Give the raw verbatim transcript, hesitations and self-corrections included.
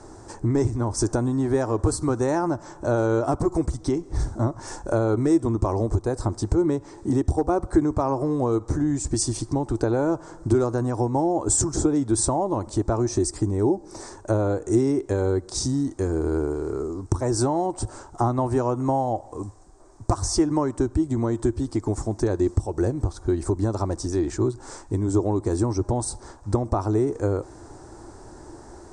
Mais non, c'est un univers postmoderne, euh, un peu compliqué, hein, euh, mais dont nous parlerons peut-être un petit peu, mais il est probable que nous parlerons euh, plus spécifiquement tout à l'heure de leur dernier roman, Sous le soleil de cendre, qui est paru chez Scrinéo, euh, et euh, qui euh, présente un environnement partiellement utopique, du moins utopique et confronté à des problèmes, parce qu'il faut bien dramatiser les choses, et nous aurons l'occasion, je pense, d'en parler euh,